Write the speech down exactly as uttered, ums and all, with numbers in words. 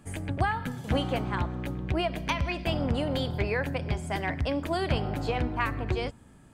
Well, we can help. We have everything you need for your fitness center, including gym packages,